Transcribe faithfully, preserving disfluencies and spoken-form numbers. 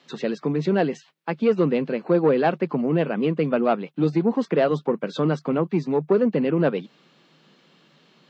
sociales convencionales. Aquí es donde entra en juego el arte como una herramienta invaluable. Los dibujos creados por personas con autismo pueden tener una belleza